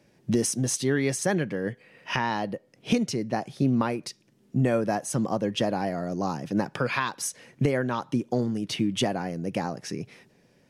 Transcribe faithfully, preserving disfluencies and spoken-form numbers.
this mysterious senator had hinted that he might know that some other Jedi are alive and that perhaps they are not the only two Jedi in the galaxy.